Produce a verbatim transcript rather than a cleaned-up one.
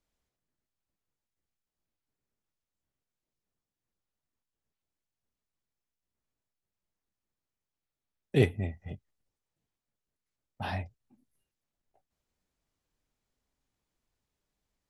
ええ、ええ、ええ、はい。